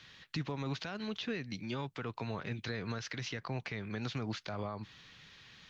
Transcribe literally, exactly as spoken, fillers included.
Tipo, me gustaban mucho de niño, pero como entre más crecía, como que menos me gustaban.